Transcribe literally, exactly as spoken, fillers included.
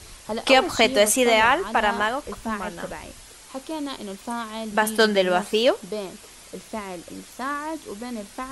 ¿Qué objeto es ideal para magos con mana? Bastón del vacío.